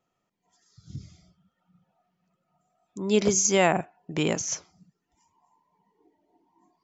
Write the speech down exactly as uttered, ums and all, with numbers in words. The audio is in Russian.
нельзя без